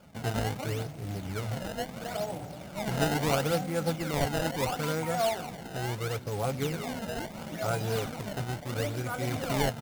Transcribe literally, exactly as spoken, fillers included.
मैंने जो आग्रह किया था कि नौजवान को अच्छा रहेगा, तो मेरा सौभाग्य है आज की राजगीर की